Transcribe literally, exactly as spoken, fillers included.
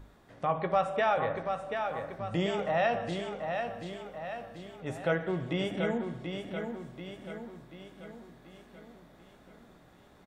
तो आपके पास क्या आ गया? आपके पास क्या आ गया? D H D H D H equal to D U D U D you